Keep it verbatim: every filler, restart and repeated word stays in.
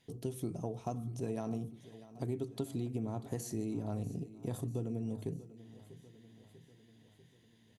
الطفل او حد يعني، اجيب الطفل يجي معاه بحيث يعني ياخد باله منه كده.